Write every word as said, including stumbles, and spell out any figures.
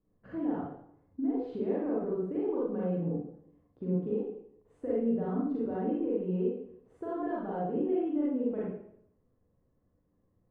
خیال میں shared auto سے مطمئن ہوں کیونکہ صحیح دام چکانے کے لیے سودا بازی نہیں کرنی پڑتی۔